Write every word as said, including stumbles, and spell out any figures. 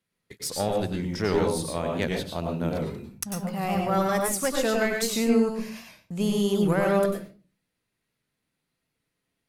All the new drills are yet unknown. Okay, well, let's switch over to the world